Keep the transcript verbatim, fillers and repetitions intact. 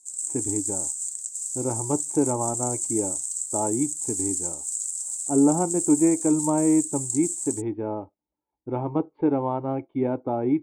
سے بھیجا، رحمت سے روانہ کیا تائید سے بھیجا۔ اللہ نے تجھے کلمہ تمجید سے بھیجا، رحمت سے روانہ کیا تائید